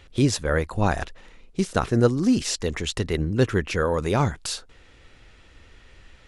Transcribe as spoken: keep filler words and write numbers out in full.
He's very quiet. He's not in the least interested in literature or the arts.